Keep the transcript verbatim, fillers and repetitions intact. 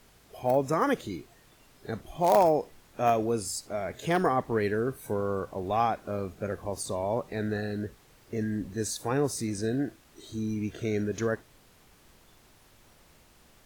Paul Donahue. And Paul uh, was a camera operator for a lot of Better Call Saul, and then in this final season, he became the director